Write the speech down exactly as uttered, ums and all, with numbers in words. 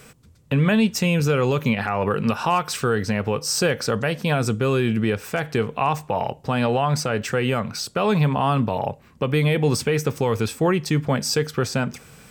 And many teams that are looking at Haliburton, the Hawks, for example, at six, are banking on his ability to be effective off-ball, playing alongside Trae Young, spelling him on-ball, but being able to space the floor with his forty-two point six percent